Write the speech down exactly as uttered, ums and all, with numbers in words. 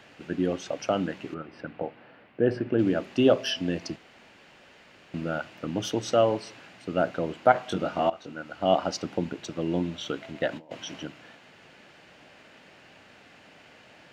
the video, so I'll try and make it really simple. Basically, we have deoxygenated from the, the muscle cells, so that goes back to the heart, and then the heart has to pump it to the lungs so it can get more oxygen.